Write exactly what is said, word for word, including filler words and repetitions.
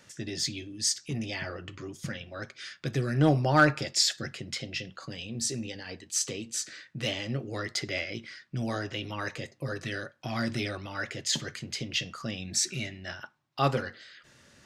that is used in the Arrow-Debreu framework, but there are no markets for contingent claims in the United States then or today, nor are they market or there are there markets for contingent claims in uh, other